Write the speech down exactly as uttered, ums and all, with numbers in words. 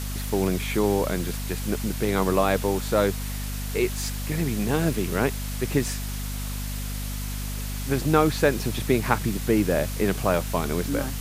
he's falling short and just, just being unreliable. So it's going to be nervy, right? Because there's no sense of just being happy to be there in a playoff final, is there? No.